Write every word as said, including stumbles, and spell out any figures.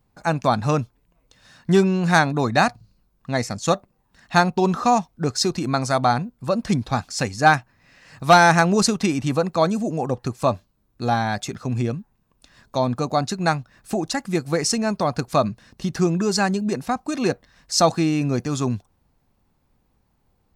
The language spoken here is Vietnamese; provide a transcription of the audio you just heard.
an toàn hơn. Nhưng hàng đổi đát, ngày sản xuất, hàng tồn kho được siêu thị mang ra bán vẫn thỉnh thoảng xảy ra. Và hàng mua siêu thị thì vẫn có những vụ ngộ độc thực phẩm là chuyện không hiếm. Còn cơ quan chức năng phụ trách việc vệ sinh an toàn thực phẩm thì thường đưa ra những biện pháp quyết liệt sau khi người tiêu dùng